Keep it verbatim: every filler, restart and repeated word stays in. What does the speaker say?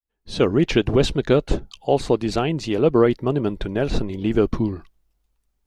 Sir Richard Westmacott also designed the elaborate monument to Nelson in Liverpool.